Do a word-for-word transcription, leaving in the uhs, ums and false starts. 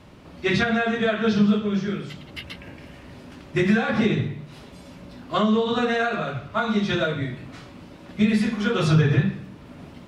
Geçenlerde bir arkadaşımızla konuşuyoruz. Dediler ki, Anadolu'da neler var? Hangi ilçeler büyük? Birisi Kuşadası dedi.